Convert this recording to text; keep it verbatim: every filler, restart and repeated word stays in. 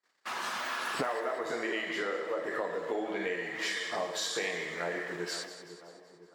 Now, that was in the age of what they call the golden age of Spain, right? This